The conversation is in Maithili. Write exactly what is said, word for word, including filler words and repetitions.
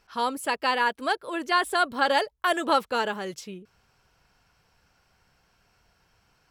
हम सकारात्मक ऊर्जासँ भरल अनुभव कऽ रहल छी।